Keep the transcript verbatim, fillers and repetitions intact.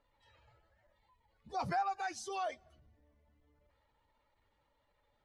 Novela das oito.